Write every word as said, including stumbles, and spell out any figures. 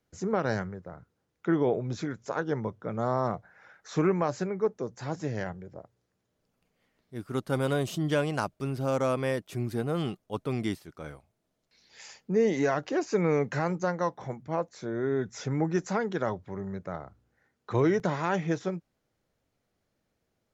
하지 말아야 합니다. 그리고 음식을 짜게 먹거나 술을 마시는 것도 자제해야 합니다. 예, 그렇다면 신장이 나쁜 사람의 증세는 어떤 게 있을까요? 네, 이 약에서는 간장과 콩팥을 진무기 장기라고 부릅니다. 거의 다 훼손